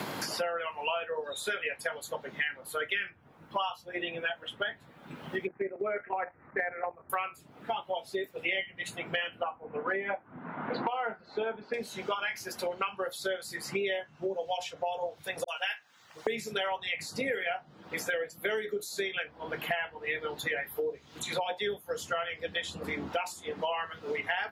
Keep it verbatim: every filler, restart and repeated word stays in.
necessarily on a loader or certainly a telescopic handler. So again, class leading in that respect. You can see the work light standard on the front. Can't quite see it, but the air conditioning mounted up on the rear. As far as the services, you've got access to a number of services here, water washer bottle, things like that. The reason they're on the exterior is there is very good sealing on the cab on the M L T A forty, which is ideal for Australian conditions in the dusty environment that we have.